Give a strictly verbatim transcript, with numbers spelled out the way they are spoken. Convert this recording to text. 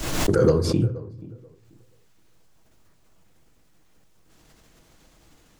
的东西。